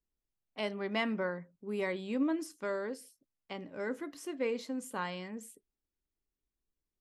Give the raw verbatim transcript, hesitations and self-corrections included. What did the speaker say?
And remember, we are humans first, and Earth observation science